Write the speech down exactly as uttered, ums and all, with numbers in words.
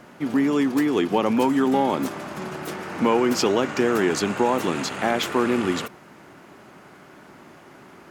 really, really want to mow your lawn. Mowing select areas in Broadlands, Ashburn, and Leesburg.